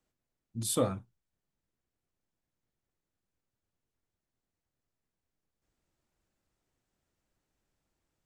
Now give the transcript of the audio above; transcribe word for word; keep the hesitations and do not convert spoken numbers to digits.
Só.